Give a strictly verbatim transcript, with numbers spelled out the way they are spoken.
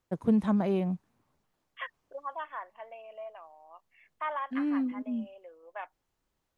แต่คุณทำเองร้านอาหารทะเลเลยเหรอถ้าร้านอืมอาหารทะเลอืมหรือแบบ